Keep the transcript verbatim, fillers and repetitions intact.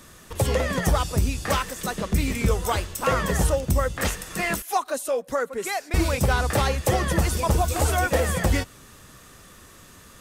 So when you drop a heat rock, it's like a meteorite. Find its sole purpose, man, fuck a sole purpose. You ain't gotta buy it, told you it's my public service. Get